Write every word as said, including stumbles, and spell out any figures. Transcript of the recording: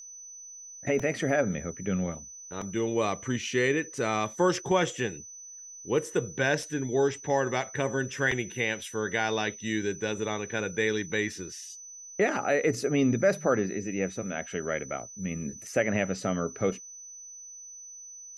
Hey, thanks for having me. Hope you're doing well. I'm doing well. I appreciate it. Uh, first question. What's the best and worst part about covering training camps for a guy like you that does it on a kind of daily basis? Yeah, it's, I mean, the best part is, is that you have something to actually write about. I mean, the second half of summer, post